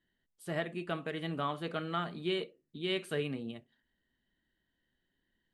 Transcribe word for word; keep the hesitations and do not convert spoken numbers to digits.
शहर की कंपैरिजन गांव से करना, ये ये एक सही नहीं है।